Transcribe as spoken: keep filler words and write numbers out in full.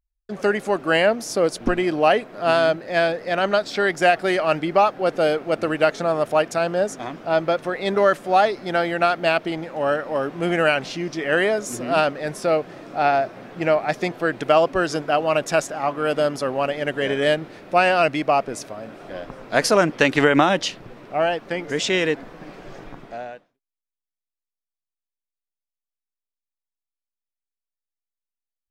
thirty-four grams, so it's pretty light, um, and, and I'm not sure exactly on Bebop what the what the reduction on the flight time is, uh-huh. um, but for indoor flight, you know, you're not mapping or, or moving around huge areas, mm-hmm. um, and so uh, you know, I think for developers that want to test algorithms or want to integrate yeah. it in, flying on a Bebop is fine. Okay. Excellent, thank you very much. All right, thanks. Appreciate it. Uh,